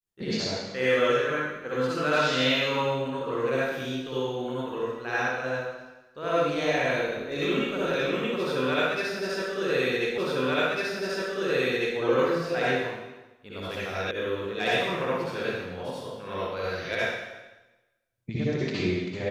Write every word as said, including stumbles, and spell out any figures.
Sí, Exacto. pero haz de cuenta pero un celular negro, uno color grafito, uno color plata, todavía el único el único celular que es excepto de de celular que es excepto de de colores es el iPhone, y no sé pero el iPhone rojo se ve hermoso, no lo puedes negar. Fíjate que que